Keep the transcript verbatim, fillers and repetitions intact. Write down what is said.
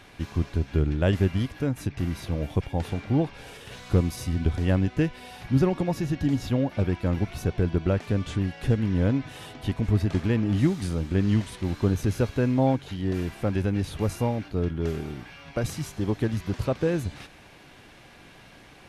Écoute de Live Addict, cette émission reprend son cours comme si de rien n'était. Nous allons commencer cette émission avec un groupe qui s'appelle The Black Country Communion, qui est composé de Glenn Hughes. Glenn Hughes que vous connaissez certainement, qui est fin des années soixante le bassiste et vocaliste de Trapeze.